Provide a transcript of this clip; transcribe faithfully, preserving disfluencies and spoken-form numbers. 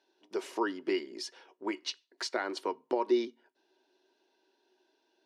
the three B's, which stands for body,